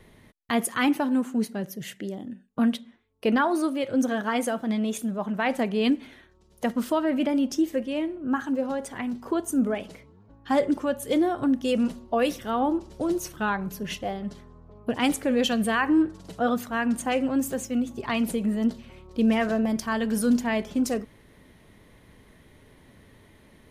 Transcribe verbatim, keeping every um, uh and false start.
als einfach nur Fußball zu spielen. Und genauso wird unsere Reise auch in den nächsten Wochen weitergehen. Doch bevor wir wieder in die Tiefe gehen, machen wir heute einen kurzen Break. Halten kurz inne und geben euch Raum, uns Fragen zu stellen. Und eins können wir schon sagen, eure Fragen zeigen uns, dass wir nicht die Einzigen sind, die mehr über mentale Gesundheit, Hintergrund